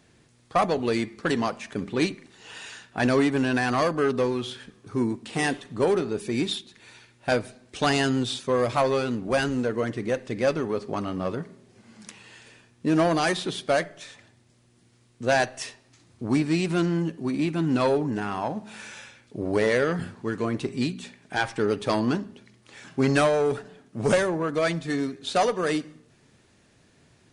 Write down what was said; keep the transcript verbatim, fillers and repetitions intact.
probably pretty much complete. I know even in Ann Arbor, those who can't go to the feast have plans for how and when they're going to get together with one another. You know, and I suspect that we've even we even know now where we're going to eat after Atonement. We know where we're going to celebrate